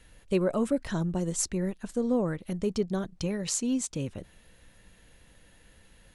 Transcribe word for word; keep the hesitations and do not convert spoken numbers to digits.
They were overcome by the Spirit of the Lord, and they did not dare seize David.